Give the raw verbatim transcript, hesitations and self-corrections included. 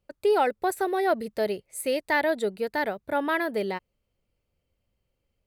ଅତି ଅଳ୍ପ ସମୟ ଭିତରେ ସେ ତାର ଯୋଗ୍ୟତାର ପ୍ରମାଣ ଦେଲା ।